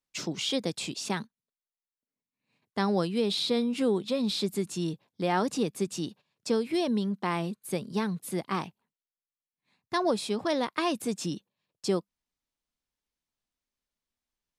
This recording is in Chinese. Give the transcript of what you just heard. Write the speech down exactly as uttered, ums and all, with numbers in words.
处事的取向。当我越深入认识自己、了解自己，就越明白怎样自爱。当我学会了爱自己，就